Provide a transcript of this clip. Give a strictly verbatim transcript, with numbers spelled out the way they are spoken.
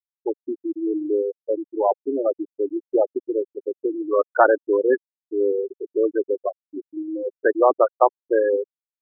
posibilul pentru a pune la dispoziție a tuturor cetățenilor care doresc doze de vaccin în perioada șapte